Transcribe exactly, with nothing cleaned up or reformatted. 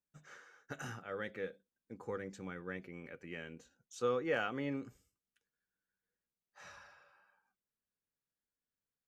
I rank it according to my ranking at the end. So yeah, I mean,